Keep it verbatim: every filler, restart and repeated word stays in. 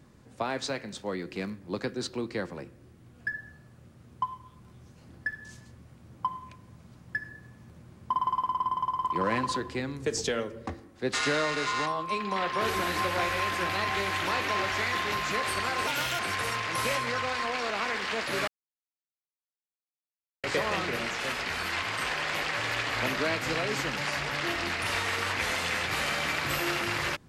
Five seconds for you, Kim. Look at this clue carefully. Your answer, Kim? Fitzgerald. Fitzgerald is wrong. Ingmar Bergman is the right answer, and that gives Michael the championship. And Kim, you're going away with one hundred fifty dollars. Okay, thank you. Congratulations.